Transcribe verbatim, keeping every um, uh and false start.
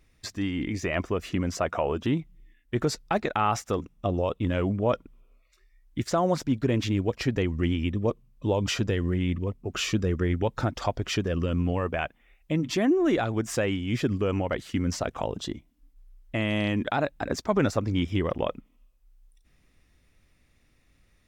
the example of human psychology, because I get asked a, a lot, you know, what, if someone wants to be a good engineer, what should they read? What blogs should they read? What books should they read? What kind of topics should they learn more about? And generally, I would say you should learn more about human psychology. And I don't, it's probably not something you hear a lot.